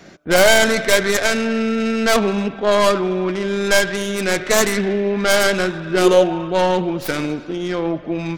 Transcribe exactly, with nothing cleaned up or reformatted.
ذلك بأنهم قالوا للذين كرهوا ما نزل الله سنطيعكم